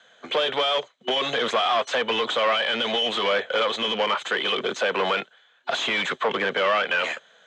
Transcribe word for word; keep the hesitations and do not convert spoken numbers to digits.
Played well, won. It was like, our oh, table looks all right, and then Wolves away. That was another one after it. You looked at the table and went, that's huge. We're probably going to be all right now. Yeah.